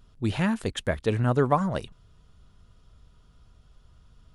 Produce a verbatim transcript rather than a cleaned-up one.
We half expected another volley.